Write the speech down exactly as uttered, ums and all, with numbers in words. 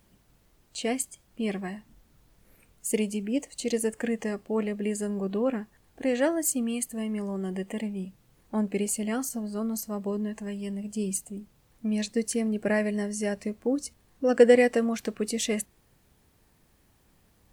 Часть первая. Среди битв через открытое поле близ Ангудора проезжало семейство Эмилона де Терви. Он переселялся в зону, свободную от военных действий. Между тем, неправильно взятый путь, благодаря тому, что путешествие